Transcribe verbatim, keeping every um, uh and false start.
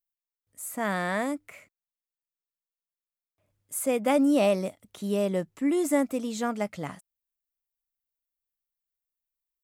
cinq. C'est Daniel qui est le plus intelligent de la classe.